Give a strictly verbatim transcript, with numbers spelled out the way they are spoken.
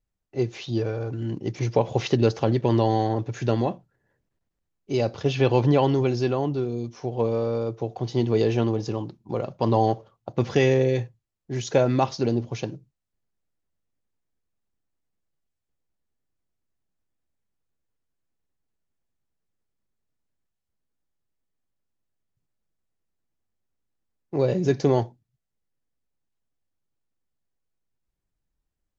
Et puis, euh, et puis je vais pouvoir profiter de l'Australie pendant un peu plus d'un mois. Et après, je vais revenir en Nouvelle-Zélande euh, pour, euh, pour continuer de voyager en Nouvelle-Zélande. Voilà, pendant à peu près jusqu'à mars de l'année prochaine. Ouais, exactement.